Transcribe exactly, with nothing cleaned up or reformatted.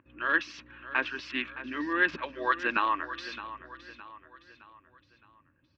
Nurse has received numerous awards and honors.